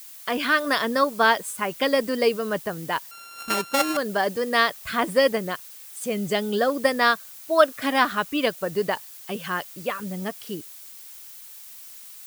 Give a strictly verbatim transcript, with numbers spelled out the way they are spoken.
ꯑꯩꯍꯥꯛꯅ ꯑꯅꯧꯕ ꯁꯥꯏꯀꯜ ꯑꯗꯨ ꯂꯩꯕ ꯃꯇꯝꯗ ꯁꯥꯏꯀꯜ ꯌꯣꯟꯕ ꯑꯗꯨꯅ ꯊꯥꯖꯗꯅ ꯁꯦꯟꯖꯪ ꯂꯧꯗꯅ ꯄꯣꯠ ꯈꯔ ꯍꯥꯞꯄꯤꯔꯛꯄꯗꯨꯗ ꯑꯩꯍꯥꯛ ꯌꯥꯝꯅ ꯉꯛꯈꯤ ꯫